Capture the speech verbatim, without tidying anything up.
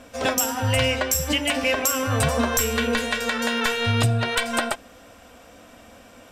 वाले जिनके मोती